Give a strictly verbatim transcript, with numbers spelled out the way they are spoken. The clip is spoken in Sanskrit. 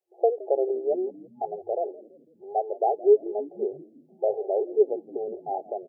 संकरणीयम् अनन्तरं मम भाग्ये मध्ये बहुलौक्य वस्तूनि आसन्।